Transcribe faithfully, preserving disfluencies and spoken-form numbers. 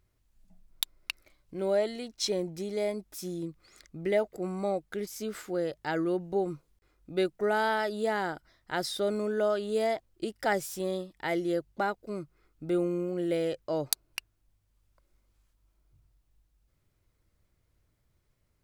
Noeli Tchèndilènti blɛ kumɔ́ krisifue alobom bekloa ya asɔ́nulɔ yɛ́ ikasiɛn aliɛ kpákun bewungu lɛ ɔ.